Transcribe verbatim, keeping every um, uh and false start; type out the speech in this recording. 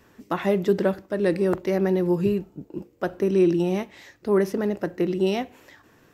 बाहर जो दरख्त पर लगे होते हैं मैंने वही पत्ते ले लिए हैं, थोड़े से मैंने पत्ते लिए हैं।